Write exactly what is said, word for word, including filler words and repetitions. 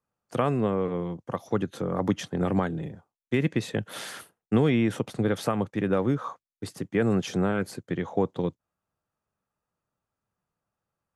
стран э, проходят обычные нормальные переписи. Ну и, собственно говоря, в самых передовых постепенно начинается переход от